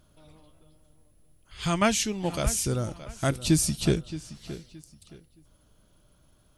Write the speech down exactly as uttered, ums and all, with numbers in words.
همشون مقصرن. هر کسی که